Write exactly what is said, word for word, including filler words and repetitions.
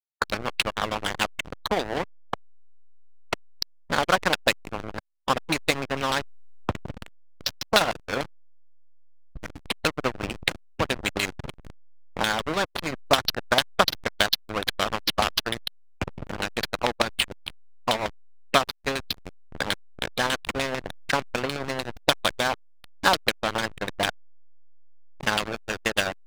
because I'm not sure how long I have to record. Now, but I can update you on, on a few things in life. So, over the week, what did we do? Uh, we went to Basketball. Basketball is always fun on Sparkstreet. Uh, just a whole bunch of, of baskets, uh, dancing, trampolining, and stuff like that. That was good fun. I enjoyed that. Now, we also did a